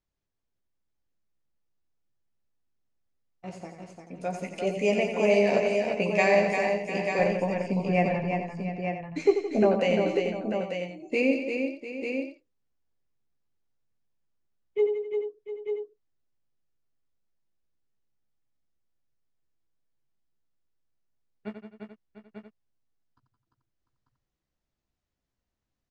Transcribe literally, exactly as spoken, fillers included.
Exacto. Entonces, ¿qué tiene cuello sin cabeza, sin cuerpo, sin pierna, sin pierna? No te, no te, no te. Sí, sí, sí, sí.